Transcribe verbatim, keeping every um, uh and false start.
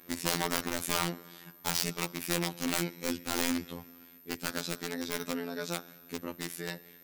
propiciamos la creación, así propiciemos también el talento. Esta casa tiene que ser también una casa que propicie